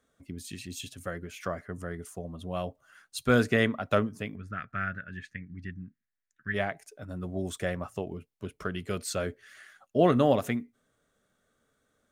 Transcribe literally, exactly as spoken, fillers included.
He was just, he's just a very good striker, very good form as well. Spurs game, I don't think was that bad. I just think we didn't react. And then the Wolves game, I thought was was pretty good. So all in all, I think